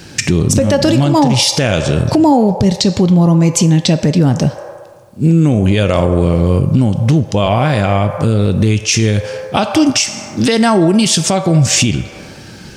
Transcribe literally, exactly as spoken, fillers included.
știu, spectatorii mă cum întristează. Au, cum au perceput moromeții în acea perioadă? Nu erau, nu, după aia, deci atunci veneau unii să facă un film.